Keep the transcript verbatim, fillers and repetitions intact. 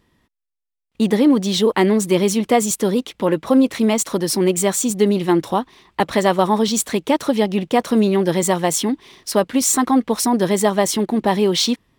Idré Modijo annonce des résultats historiques pour le premier trimestre de son exercice deux mille vingt-trois, après avoir enregistré quatre virgule quatre millions de réservations, soit plus cinquante pour cent de réservations comparées aux chiffres